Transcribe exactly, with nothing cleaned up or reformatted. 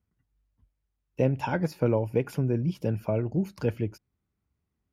Der im Tagesverlauf wechselnde Lichteinfall ruft Reflexionen.